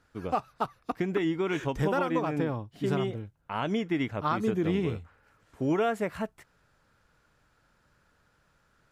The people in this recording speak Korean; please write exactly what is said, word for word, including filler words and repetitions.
수가. 근데 이거를 덮어버리는 같아요, 힘이 아미들이 갖고 아미들이. 있었던 거예요. 보라색 하트.